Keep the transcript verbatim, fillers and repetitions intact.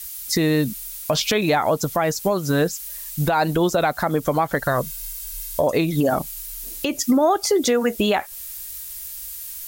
to Australia or to find sponsors than those that are coming from Africa or Asia? It's more to do with the